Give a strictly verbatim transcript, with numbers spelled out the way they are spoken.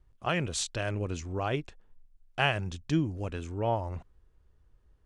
I understand what is right and do what is wrong.